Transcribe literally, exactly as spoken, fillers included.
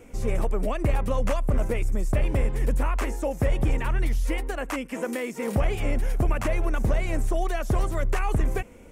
Shit, hoping one day I blow up from the basement. Statement, the top is so vacant. I don't hear shit that I think is amazing. Waiting for my day when I'm playing sold out shows for a thousand.